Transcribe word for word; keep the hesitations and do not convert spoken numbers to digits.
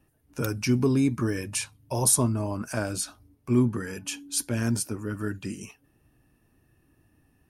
The Jubilee Bridge, also known as Blue Bridge, spans the River Dee.